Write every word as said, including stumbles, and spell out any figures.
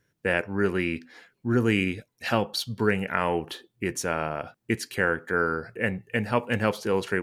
that really, really helps bring out its uh its character and and help and helps to illustrate